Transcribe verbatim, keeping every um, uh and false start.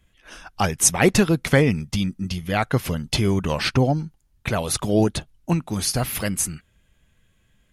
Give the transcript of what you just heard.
Als weitere Quellen dienten die Werke von Theodor Storm, Klaus Groth und Gustav Frenssen.